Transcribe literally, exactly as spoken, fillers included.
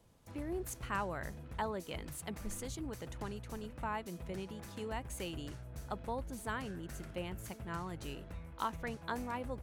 Experience power, elegance, and precision with the twenty twenty-five Infiniti Q X eighty. A bold design meets advanced technology, offering unrivaled